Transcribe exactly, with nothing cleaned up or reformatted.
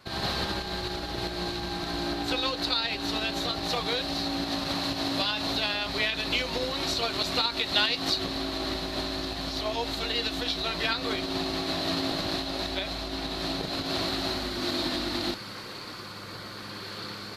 It's a low tide, so that's not so good. But uh, we had a new moon, so it was dark at night. So hopefully the fish are going to be hungry. Okay.